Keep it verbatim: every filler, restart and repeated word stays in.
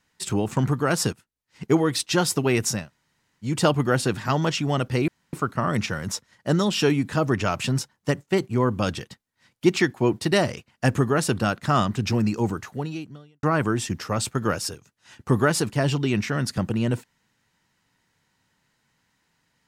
tool from Progressive. It works just the way it sounds. You tell Progressive how much you want to pay for car insurance, and they'll show you coverage options that fit your budget. Get your quote today at Progressive dot com to join the over twenty-eight million drivers who trust Progressive. Progressive Casualty Insurance Company and